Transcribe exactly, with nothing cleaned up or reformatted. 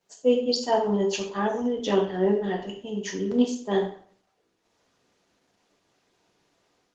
بگیر زبونت رو پروانه جان، همه مردا که اینجوری نیستن.